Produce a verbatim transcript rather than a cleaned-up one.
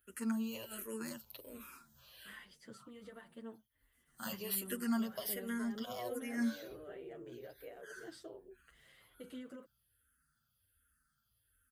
¿Por qué no llega Roberto? Ay, Dios mío, ya va que no. Ay, Diosito, que no le pase nada a Claudia. Ay, amiga, ¿qué hago? Me asomo. Es que yo creo que...